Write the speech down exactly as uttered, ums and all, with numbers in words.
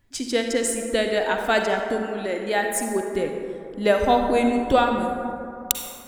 Tsitsetse si te ɖe afadzatonu le liati wote le xɔxɔe nutɔa me.